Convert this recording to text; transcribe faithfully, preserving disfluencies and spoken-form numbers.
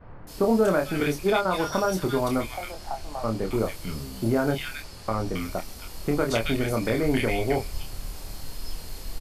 조금 전에 말씀드린 일 안하고 삼 안 조정하면 팔백사십만 원 되고요. 음. 이 안은 십만 원 됩니다. 지금까지 말씀드린 건 매매인 경우고